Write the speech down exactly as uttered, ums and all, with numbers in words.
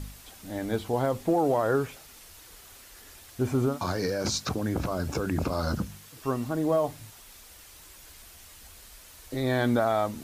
And this will have four wires. This is an I S twenty-five thirty-five from Honeywell. And um,